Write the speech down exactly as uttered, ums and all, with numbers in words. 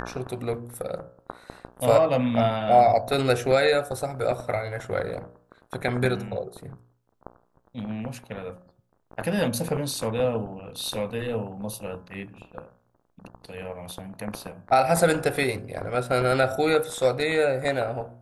شورت كلوب. ف اه لما فعطلنا شوية، فصاحبي أخر علينا شوية يعني، فكان بيرد مم. خالص يعني. مم، مشكلة ده. كده هي مسافة بين السعودية والسعودية ومصر قد إيه بالطيارة مثلا كام ساعة؟ على حسب أنت فين يعني، مثلا أنا أخويا في السعودية هنا أهو.